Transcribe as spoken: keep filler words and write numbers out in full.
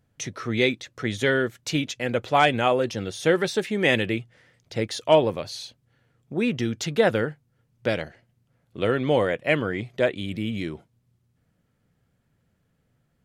To create, preserve, teach, and apply knowledge in the service of humanity takes all of us. We do together better. Learn more at emory dot e d u.